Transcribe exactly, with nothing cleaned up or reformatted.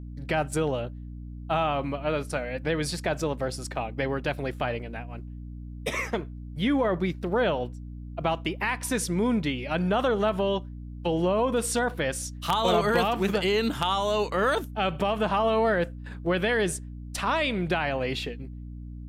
Godzilla. Um, oh, sorry, there was just Godzilla versus Kong. They were definitely fighting in that one. You are be thrilled about the Axis Mundi, another level below the surface, Hollow Earth within the, Hollow Earth, above the Hollow Earth, where there is time dilation.